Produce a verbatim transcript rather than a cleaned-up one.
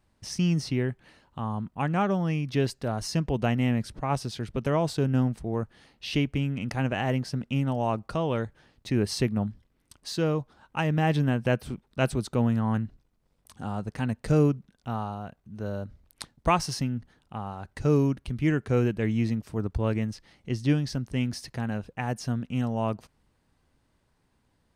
scenes here um, are not only just uh, simple dynamics processors, but they're also known for shaping and kind of adding some analog color to a signal. So I imagine that that's that's what's going on. Uh, the kind of code, uh, the processing uh, code, computer code that they're using for the plugins is doing some things to kind of add some analog